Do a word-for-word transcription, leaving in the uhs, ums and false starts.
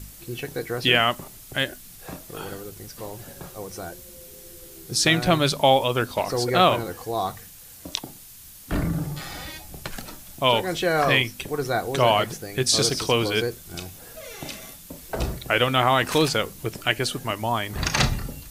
Can you check that dresser? Yeah. I, or whatever the thing's called. Oh, what's that? The same uh, time as all other clocks. So we got oh. another clock. Oh, thank what is that? What God. That thing? It's oh, just a close, close it. it? No. I don't know how I close that. With I guess with my mind.